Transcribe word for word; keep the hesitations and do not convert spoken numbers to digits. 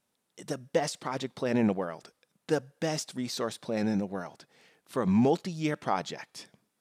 the best project plan in the world, the best resource plan in the world for a multi-year project.